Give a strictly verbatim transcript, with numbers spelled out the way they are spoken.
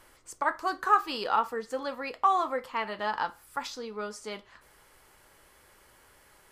Sparkplug Coffee offers delivery all over Canada of freshly roasted